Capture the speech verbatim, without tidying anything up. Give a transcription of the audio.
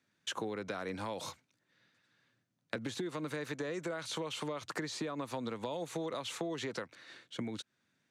scoren daarin hoog. Het bestuur van de V V D draagt zoals verwacht Christiane van der Wal voor als voorzitter. Ze moet